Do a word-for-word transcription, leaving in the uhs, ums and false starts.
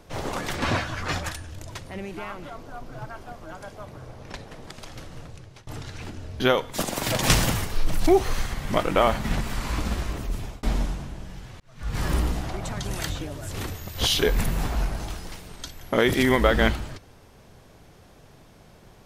Enemy down. Joe. Whew. About to die. Recharging my shields. Shit. Oh, he, he went back in.